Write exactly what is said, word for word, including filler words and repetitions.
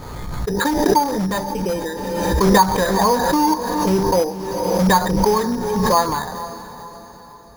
The principal investigators were Doctor Ellison A. Holt and Doctor Gordon Garmire.